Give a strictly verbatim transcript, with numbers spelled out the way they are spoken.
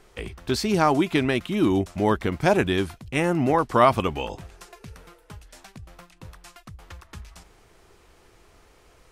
to see how we can make you more competitive and more profitable.